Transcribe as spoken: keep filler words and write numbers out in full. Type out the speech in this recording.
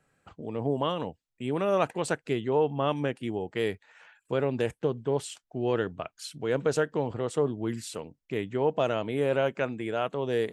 uno es humano. Y una de las cosas que yo más me equivoqué fueron de estos dos quarterbacks. Voy a empezar con Russell Wilson, que yo para mí era el candidato de